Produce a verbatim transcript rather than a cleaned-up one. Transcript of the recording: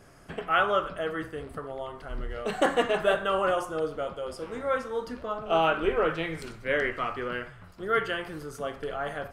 I love everything from a long time ago that no one else knows about, though. So Leroy's a little too popular. Uh, Leroy Jenkins is very popular. Leroy Jenkins is like the I have